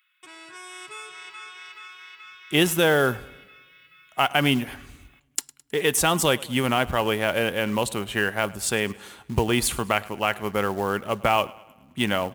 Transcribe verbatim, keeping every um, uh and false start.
Is there, I, I mean, it, it sounds like you and I probably have, and, and most of us here have the same beliefs, for back, lack of a better word, about, you know,